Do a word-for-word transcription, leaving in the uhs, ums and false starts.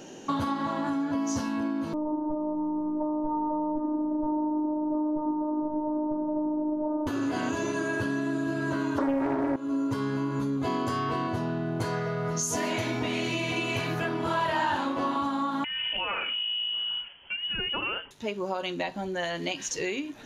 People holding back on the next ooh.